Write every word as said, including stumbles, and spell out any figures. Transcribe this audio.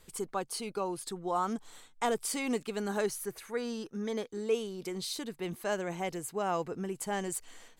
by two goals to one. Ella Toone had given the hosts a three-minute lead and should have been further ahead as well, but Millie Turner's